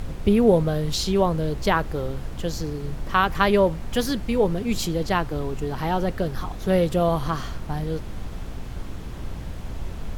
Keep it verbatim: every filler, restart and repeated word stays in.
比我们希望的价格，就是它它又就是比我们预期的价格，我觉得还要再更好，所以就哈，反正就。